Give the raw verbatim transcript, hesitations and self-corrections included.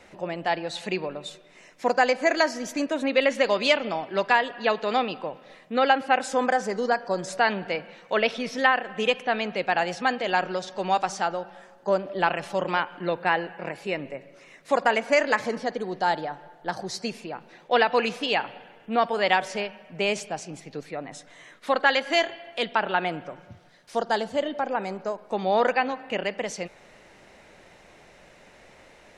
Comentarios frívolos. Fortalecer los distintos niveles de gobierno, local y autonómico, no lanzar sombras de duda constante o legislar directamente para desmantelarlos, como ha pasado con la reforma local reciente. Fortalecer la agencia tributaria, la justicia o la policía, no apoderarse de estas instituciones. Fortalecer el Parlamento. Fortalecer el Parlamento como órgano que representa